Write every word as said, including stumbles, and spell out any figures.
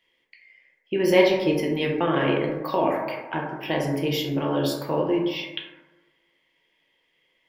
He was educated nearby in Cork at the Presentation Brothers College.